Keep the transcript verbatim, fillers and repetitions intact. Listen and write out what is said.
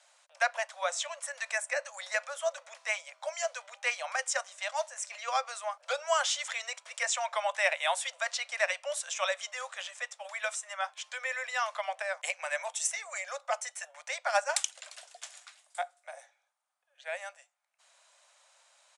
D'après toi, sur une scène de cascade où il y a besoin de bouteilles, combien de bouteilles en matières différentes est-ce qu'il y aura besoin? Donne-moi un chiffre et une explication en commentaire, et ensuite va checker les réponses sur la vidéo que j'ai faite pour We Love Cinema. Je te mets le lien en commentaire. Et mon amour, tu sais où est l'autre partie de cette bouteille par hasard? Ah, bah, j'ai rien dit.